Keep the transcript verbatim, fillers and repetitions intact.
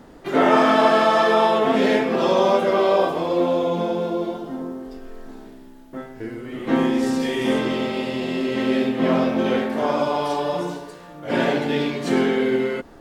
Crown him Lord of all, who we see in yonder cause, bending to